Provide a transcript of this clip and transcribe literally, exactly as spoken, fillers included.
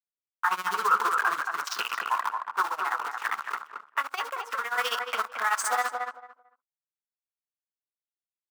I knew it was unsustainable the way I was drinking. I think it's really impressive